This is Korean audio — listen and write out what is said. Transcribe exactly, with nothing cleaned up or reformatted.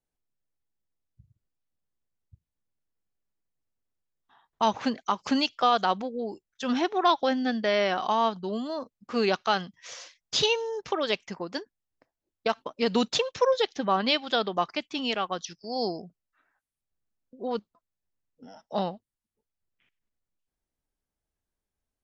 아, 그, 아, 그니까 나보고 좀 해보라고 했는데, 아, 너무, 그 약간 팀 프로젝트거든? 약, 야, 너 팀 프로젝트 많이 해보자. 너 마케팅이라 가지고. 어, 어,